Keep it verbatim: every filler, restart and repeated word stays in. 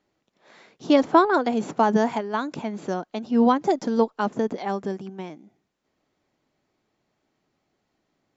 he had found out that his father had lung cancer and he wanted to look after the elderly man